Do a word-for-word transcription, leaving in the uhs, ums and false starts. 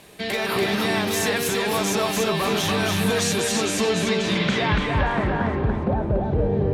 Как хуйня, все философы, бомжи, выше смысл быть.